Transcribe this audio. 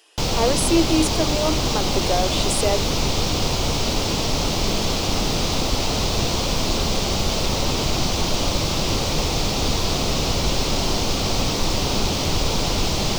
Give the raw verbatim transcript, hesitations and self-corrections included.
I received these from you a month ago, she said.